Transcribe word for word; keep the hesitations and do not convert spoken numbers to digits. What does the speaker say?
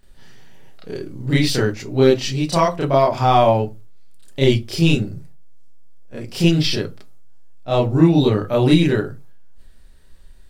research, which he talked about how a king, a kingship, a ruler, a leader,